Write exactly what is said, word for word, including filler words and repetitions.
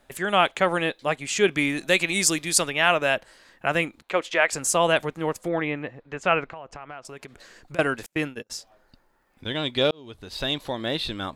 if you're not covering it like you should be, they can easily do something out of that. And I think Coach Jackson saw that with North Forney and decided to call a timeout so they could better defend this. They're going to go with the same formation Mount